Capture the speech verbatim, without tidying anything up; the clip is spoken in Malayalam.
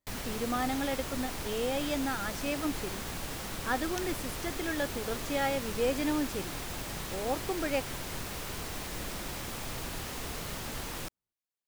തീരുമാനങ്ങൾ എടുക്കുന്ന എ ഐ എന്ന ആശയവും ശരി, അതുകൊണ്ട് സിസ്റ്റത്തിലുള്ള തുടർച്ചയായ വിവേചനവും ശരി. ഓർക്കുമ്പോഴേ